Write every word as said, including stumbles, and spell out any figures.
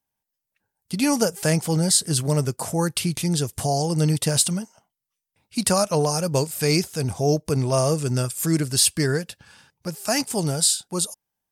Did you know that thankfulness is one of the core teachings of Paul in the New Testament? He taught a lot about faith and hope and love and the fruit of the Spirit, but thankfulness was